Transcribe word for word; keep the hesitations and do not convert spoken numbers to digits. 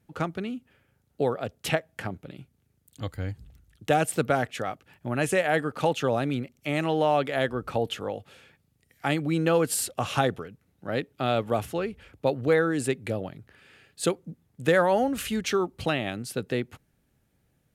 company or a tech company. Okay. That's the backdrop. And when I say agricultural, I mean analog agricultural. I, we know it's a hybrid, right? Uh, roughly. But where is it going? So their own future plans that they